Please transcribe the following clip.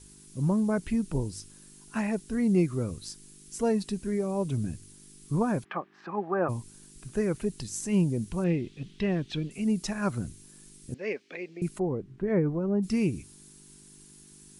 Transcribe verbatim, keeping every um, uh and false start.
Among my pupils, I have three Negroes, slaves to three aldermen, who I have taught so well that they are fit to sing and play and dance or in any tavern, and they have paid me for it very well indeed.